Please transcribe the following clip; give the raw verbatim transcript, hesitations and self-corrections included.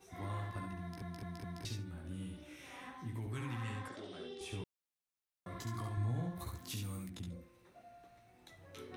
와 반님 듬듬듬 칠만이 이 곡은 리메이크가 많죠. 김건모, 박진원, 김